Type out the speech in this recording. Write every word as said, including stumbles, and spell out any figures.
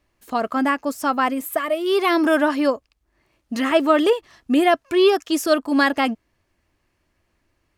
फर्कँदाको सवारी साह्रै राम्रो रह्यो। ड्राइभरले मेरा प्रिय किशोर कुमारका